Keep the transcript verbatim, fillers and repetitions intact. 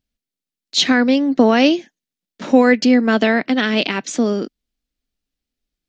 Charming boy, poor dear mother and I absolute.